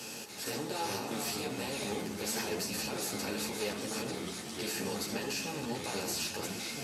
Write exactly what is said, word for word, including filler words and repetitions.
Rinder haben vier Mägen, weshalb sie Pflanzenteile verwerten können, die für uns Menschen nur Ballast stellen.